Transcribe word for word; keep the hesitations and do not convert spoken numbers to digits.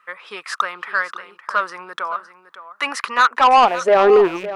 he exclaimed hurriedly, closing the door. Things cannot go on as they are now.